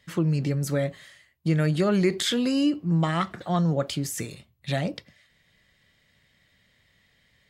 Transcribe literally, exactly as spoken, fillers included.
full mediums where, you know, you're literally marked on what you say, right?